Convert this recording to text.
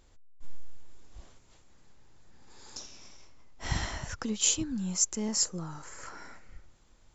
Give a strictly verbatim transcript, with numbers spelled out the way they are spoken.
включи мне стс лав